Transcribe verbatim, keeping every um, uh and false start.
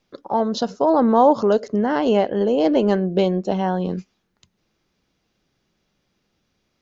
om safolle mooglik nije learlingen binnen te heljen.